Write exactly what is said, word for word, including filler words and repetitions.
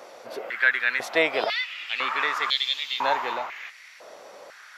एका ठिकाणी स्टे केला आणि इकडेच एका ठिकाणी डिनर केला.